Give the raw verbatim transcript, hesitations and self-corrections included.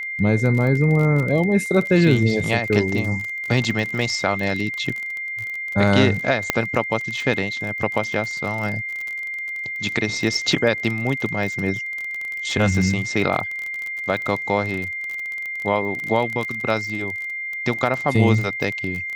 Mas é mais uma. É uma Sim, estratégiazinha sim, assim é que que ele eu tem um uso. rendimento mensal, né? Ali, tipo. É que, Ah, é, você tá em proposta diferente, né? Proposta de ação é de crescer. Se tiver, tem muito mais mesmo. Chance, assim, uhum, sei lá. Vai que ocorre igual, igual o Banco do Brasil. Tem um cara famoso sim. até que